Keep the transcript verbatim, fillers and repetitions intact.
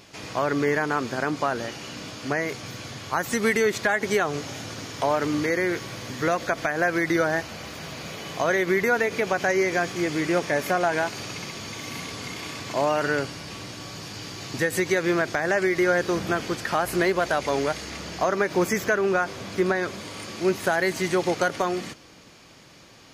और मेरा नाम धर्मपाल है। मैं आज से वीडियो स्टार्ट किया हूँ और मेरे ब्लॉग का पहला वीडियो है और ये वीडियो देख के बताइएगा कि ये वीडियो कैसा लगा। और जैसे कि अभी मैं पहला वीडियो है तो उतना कुछ खास नहीं बता पाऊँगा और मैं कोशिश करूँगा कि मैं उन सारे चीज़ों को कर पाऊँ